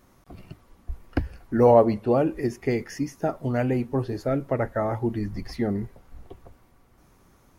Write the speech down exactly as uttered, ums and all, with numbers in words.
Lo habitual es que exista una ley procesal para cada jurisdicción.